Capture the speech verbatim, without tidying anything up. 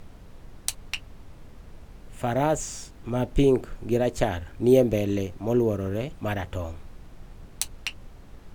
Faras ma pink gi rachar nie mbele moluorore maratong'.